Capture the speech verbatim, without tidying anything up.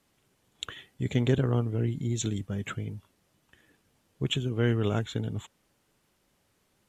You can get around very easily by train, which is a very relaxing and